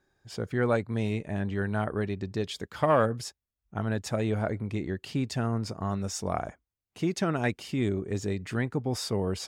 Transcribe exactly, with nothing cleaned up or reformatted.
So if you're like me and you're not ready to ditch the carbs, I'm going to tell you how you can get your ketones on the sly. Ketone I Q is a drinkable source